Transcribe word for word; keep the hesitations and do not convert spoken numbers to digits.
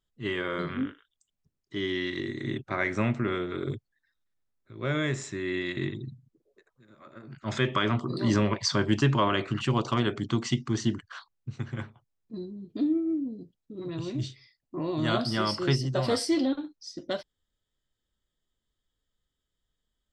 Et, euh, Mhm. et par exemple, euh, ouais, ouais, c'est. En fait, par exemple, ils ont, ils sont réputés pour avoir la culture au travail la plus toxique possible. Mhm. Mais oui. Il Bon, y a, là, il y a c'est un c'est- c'est pas président là. facile, hein. C'est pas